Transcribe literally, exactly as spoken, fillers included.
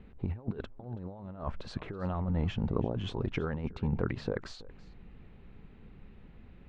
He held it only long enough to secure a nomination to the legislature in eighteen thirty-six.